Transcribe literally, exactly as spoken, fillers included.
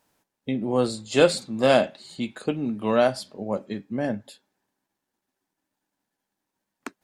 It was just that he couldn't grasp what it meant.